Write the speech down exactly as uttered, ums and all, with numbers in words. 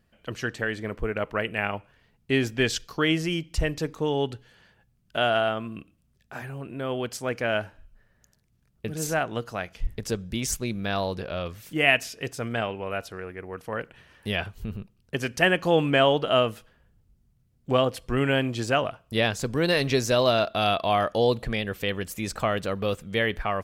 I'm sure Terry's going to put it up right now, is this crazy tentacled, um, I don't know, it's like a, what it's, does that look like? It's a beastly meld of... Yeah, it's it's a meld. Well, that's a really good word for it. Yeah. It's a tentacle meld of, well, it's Bruna and Gisela. Yeah, so Bruna and Gisela uh, are old Commander favorites. These cards are both very powerful